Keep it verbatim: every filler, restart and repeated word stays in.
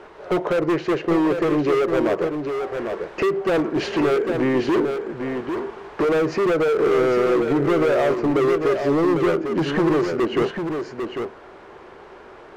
O kardeşleşmeyi yeterince yapamadı. Tekten üstüne büyüdü. Dolayısıyla da e, gübre ve altında yetersiz olunca Üsküdür'esi de çok.